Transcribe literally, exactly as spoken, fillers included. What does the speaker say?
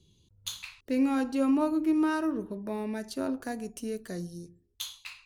Pingo jo mogo gimaro ruko bongo macol ka gitye ka yec.